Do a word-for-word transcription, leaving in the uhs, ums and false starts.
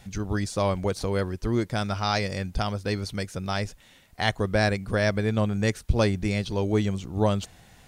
Drew Brees saw him whatsoever. Threw it kind of high, and Thomas Davis makes a nice acrobatic grab. And then on the next play, DeAngelo Williams runs